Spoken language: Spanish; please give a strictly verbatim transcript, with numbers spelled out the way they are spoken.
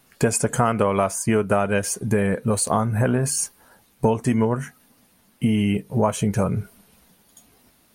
destacando las ciudades de Los Ángeles, Baltimore y Washington.